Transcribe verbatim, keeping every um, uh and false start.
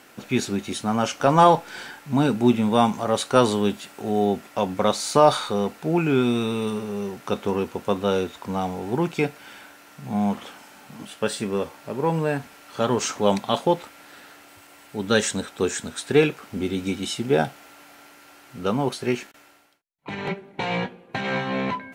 Подписывайтесь на наш канал. Мы будем вам рассказывать об образцах пуль, которые попадают к нам в руки. Вот. Спасибо огромное. Хороших вам охот. Удачных точных стрельб. Берегите себя. До новых встреч.